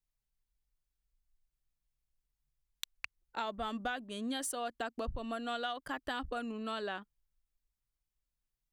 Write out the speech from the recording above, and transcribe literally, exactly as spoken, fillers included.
Alban Bagbee nye sewɔtakpeƒemenɔlawo katã ƒe nunɔla.